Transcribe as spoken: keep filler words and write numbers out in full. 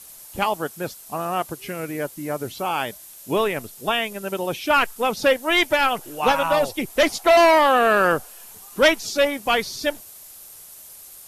Calvert missed on an opportunity at the other side. Williams, Lang in the middle, a shot, glove save, rebound. Wow. Lewandowski, they score! Great save by Simp.